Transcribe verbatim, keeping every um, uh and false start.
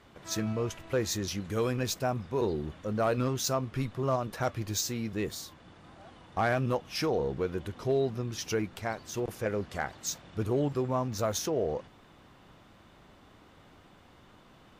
It's in most places you go in Istanbul, and I know some people aren't happy to see this. I am not sure whether to call them stray cats or feral cats, but all the ones I saw